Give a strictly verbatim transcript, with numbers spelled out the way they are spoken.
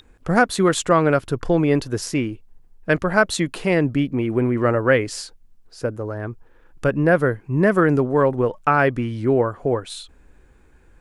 Perhaps you are strong enough to pull me into the sea, and perhaps you can beat me when we run a race," said the lamb, "but never, never in the world will I be your horse."